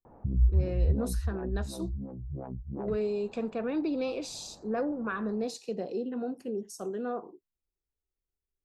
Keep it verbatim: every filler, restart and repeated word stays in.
آه، نسخة من نفسه. وكان كمان بيناقش لو ما عملناش كده ايه اللي ممكن يحصل لنا